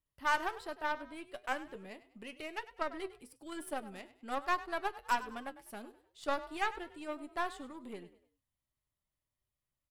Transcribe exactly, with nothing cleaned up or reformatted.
अठारहम शताब्दीक अंतमे ब्रिटेनक पब्लिक स्कूल सबमे नौका क्लबक आगमनक संग शौकिया प्रतियोगिता शुरू भेल।